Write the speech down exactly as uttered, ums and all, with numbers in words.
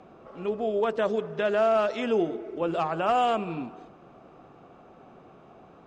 نبوته الدلائل والأعلام